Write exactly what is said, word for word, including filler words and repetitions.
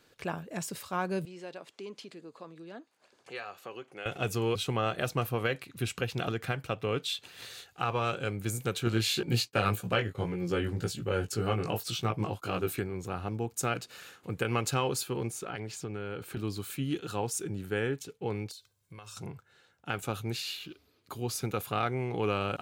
Klar, erste Frage, wie seid ihr auf den Titel gekommen, Julian? Ja, verrückt, ne? Also schon mal erstmal vorweg, wir sprechen alle kein Plattdeutsch, aber ähm, wir sind natürlich nicht daran vorbeigekommen in unserer Jugend, das überall zu hören und aufzuschnappen, auch gerade für in unserer Hamburg-Zeit. Und Denn Man Tau ist für uns eigentlich so eine Philosophie, raus in die Welt und machen. Einfach nicht groß hinterfragen oder